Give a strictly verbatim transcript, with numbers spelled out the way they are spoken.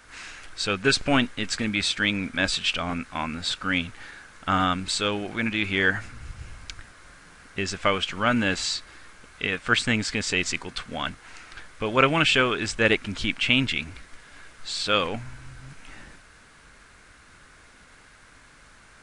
So at this point, it's going to be a string messaged on, on the screen. Um, so what we're going to do here is if I was to run this, it, first thing it's going to say it's equal to one. But what I want to show is that it can keep changing. So